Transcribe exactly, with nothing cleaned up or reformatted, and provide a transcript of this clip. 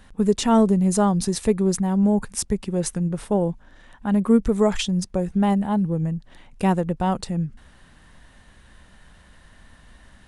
With the child in his arms, his figure was now more conspicuous than before, and a group of Russians, both men and women, gathered about him.